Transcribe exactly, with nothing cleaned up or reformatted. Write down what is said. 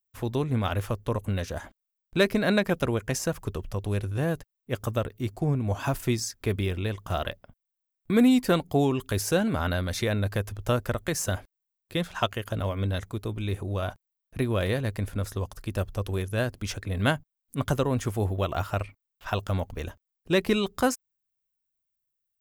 فضول لمعرفة طرق النجاح، لكن أن كثر قصة في كتب تطوير الذات يقدر يكون محفز كبير للقارئ. مني تنقول قصة معنى ماشي أنك تبتكر قصة. كاين في الحقيقة نوع من الكتب اللي هو رواية لكن في نفس الوقت كتاب تطوير ذات بشكل ما، نقدروا نشوفوه هو الآخر في حلقة مقبلة. لكن القصد